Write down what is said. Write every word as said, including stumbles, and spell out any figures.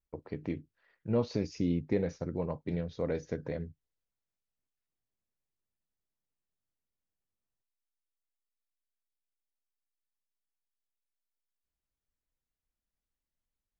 objetivo. No sé si tienes alguna opinión sobre este tema.